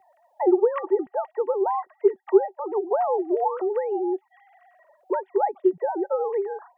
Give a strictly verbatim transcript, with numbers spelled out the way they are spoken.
and willed himself to relax his grip of the well-worn reins, much like he'd done earlier.